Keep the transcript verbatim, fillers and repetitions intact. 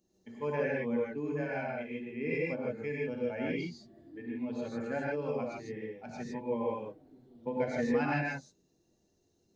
Mejora de cobertura L T E, cuatro G en todo el país. Venimos desarrollando hace, hace poco, pocas semanas